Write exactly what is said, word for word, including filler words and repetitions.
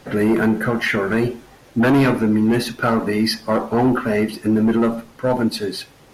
And culturally, many of the municipalities are enclaves in the middle of the provinces.